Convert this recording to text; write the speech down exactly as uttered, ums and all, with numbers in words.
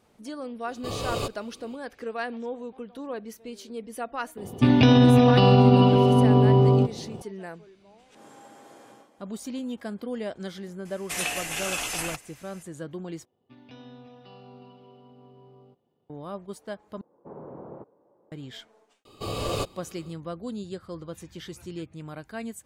Делаем важный шаг, потому что мы открываем новую культуру обеспечения безопасности. Без паники, но профессионально и решительно. Об усилении контроля на железнодорожных вокзалах власти Франции задумались августа по Париж. В последнем вагоне ехал двадцатишестилетний марокканец,